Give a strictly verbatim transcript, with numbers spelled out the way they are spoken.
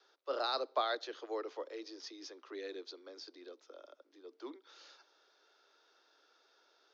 paradepaardje geworden voor agencies en creatives en mensen die dat, uh, die dat doen.